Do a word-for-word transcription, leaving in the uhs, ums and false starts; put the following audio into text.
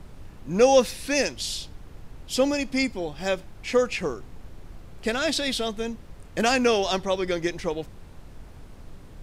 No offense. So many people have church hurt. Can I say something? And I know I'm probably going to get in trouble